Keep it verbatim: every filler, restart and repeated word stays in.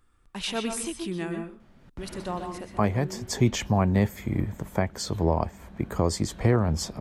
I shall be sick, you know, Mister Darling said. I had to teach my nephew the facts of life because his parents